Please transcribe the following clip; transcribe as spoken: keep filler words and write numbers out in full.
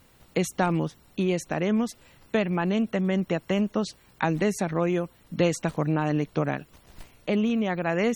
Estamos y estaremos permanentemente atentos al desarrollo de esta jornada electoral. El I N E agradece